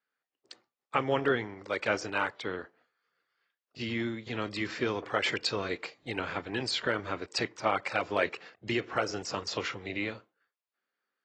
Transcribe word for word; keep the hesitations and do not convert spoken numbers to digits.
I'm wondering, like, as an actor, do you, you know, do you feel a pressure to, like, you know, have an Instagram, have a TikTok, have, like, be a presence on social media?